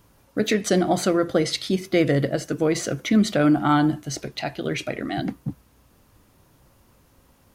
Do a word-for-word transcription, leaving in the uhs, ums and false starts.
Richardson also replaced Keith David as the voice of Tombstone on "The Spectacular Spider-Man".